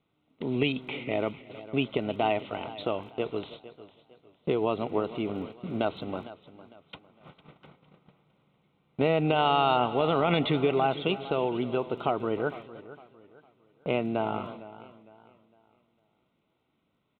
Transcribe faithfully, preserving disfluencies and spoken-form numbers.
leak, had a leak in the diaphragm, so it was it wasn't worth even messing with. Then uh, wasn't running too good last week, so rebuilt the carburetor, and uh,